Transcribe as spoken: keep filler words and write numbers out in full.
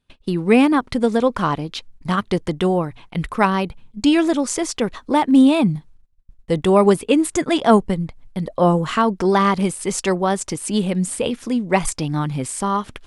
He ran up to the little cottage, knocked at the door, and cried, "Dear little sister, let me in." The door was instantly opened, and oh, how glad his sister was to see him safely resting on his soft,